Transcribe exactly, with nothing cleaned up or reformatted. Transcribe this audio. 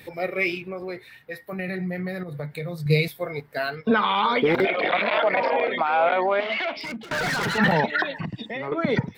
como es reírnos, güey, es poner el meme de los vaqueros gays fornicando. No, ya no con esa mamada, güey. Como, eh, güey,